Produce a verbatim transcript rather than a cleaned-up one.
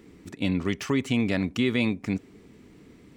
in retreating and giving